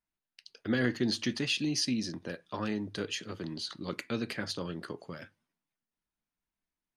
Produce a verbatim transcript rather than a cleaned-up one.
Americans traditionally season their iron Dutch ovens like other cast iron cookware.